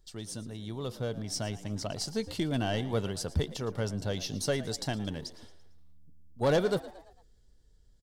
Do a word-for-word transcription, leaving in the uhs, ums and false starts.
recently, you will have heard me say things like, so the Q and A, whether it's a picture or a presentation, say there's ten minutes. Whatever the